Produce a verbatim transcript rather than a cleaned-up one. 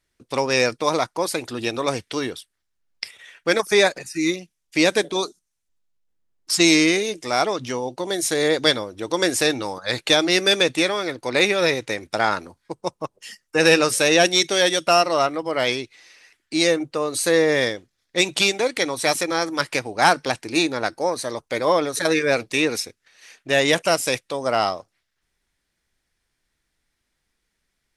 proveer todas las cosas, incluyendo los estudios. Bueno, fíjate, sí, fíjate tú, sí, claro, yo comencé, bueno, yo comencé, no, es que a mí me metieron en el colegio desde temprano. Desde los seis añitos ya yo estaba rodando por ahí. Y entonces, en kinder, que no se hace nada más que jugar, plastilina, la cosa, los peroles, o sea, divertirse. De ahí hasta sexto grado.